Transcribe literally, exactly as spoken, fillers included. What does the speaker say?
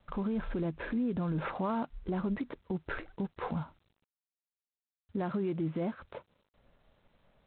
Courir sous la pluie et dans le froid la rebute au plus haut point. La rue est déserte.